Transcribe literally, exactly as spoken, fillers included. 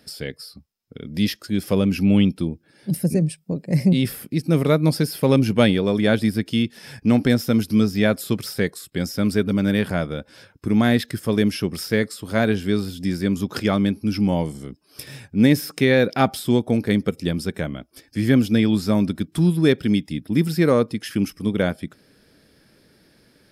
sexo. Diz que falamos muito. Fazemos pouco. E, e na verdade não sei se falamos bem. Ele aliás diz aqui, não pensamos demasiado sobre sexo, pensamos é da maneira errada. Por mais que falemos sobre sexo, raras vezes dizemos o que realmente nos move. Nem sequer há pessoa com quem partilhamos a cama. Vivemos na ilusão de que tudo é permitido. Livros eróticos, filmes pornográficos.